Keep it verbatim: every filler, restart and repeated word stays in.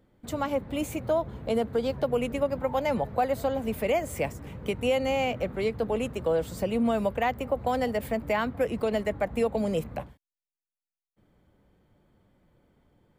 Mucho más explícito en el proyecto político que proponemos, cuáles son las diferencias que tiene el proyecto político del socialismo democrático con el del Frente Amplio y con el del Partido Comunista.